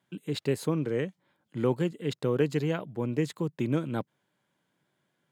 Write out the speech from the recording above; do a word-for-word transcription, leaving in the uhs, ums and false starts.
Station ᱨᱮ luggage storage ᱨᱮᱭᱟᱜ ᱵᱚᱱᱫᱮᱡ ᱠᱚ ᱛᱤᱱᱟᱹᱜ ᱱᱟᱯᱟᱭᱟ ᱾